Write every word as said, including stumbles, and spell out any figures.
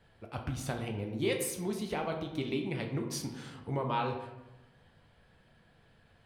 ein bisschen hängen. Jetzt muss ich aber die Gelegenheit nutzen, um einmal